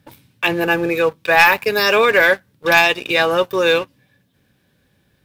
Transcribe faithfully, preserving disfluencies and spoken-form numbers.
And then I'm going to go back in that order, red, yellow, blue.